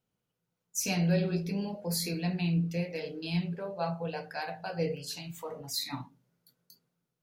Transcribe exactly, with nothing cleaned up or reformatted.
siendo el último posiblemente del miembro bajo la carpa de dicha información.